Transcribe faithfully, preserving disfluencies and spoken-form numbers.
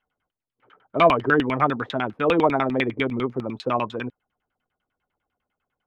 Oh, agreed, one hundred percent. Philly went out and made a good move for themselves, and